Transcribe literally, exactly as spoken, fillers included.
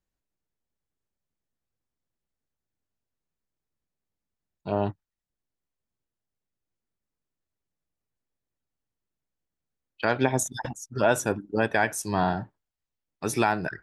اه. مش عارف ليه حسيت حسيته اسهل دلوقتي عكس ما اصل عندك.